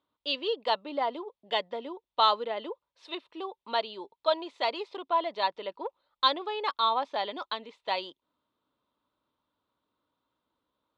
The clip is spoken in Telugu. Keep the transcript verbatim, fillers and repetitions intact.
ఇవి గబ్బిలాలు, గద్దలు, పావురాలు, స్విఫ్ట్లు మరియు కొన్ని సరీసృపాల జాతులకు అనువైన ఆవాసాలను అందిస్తాయి.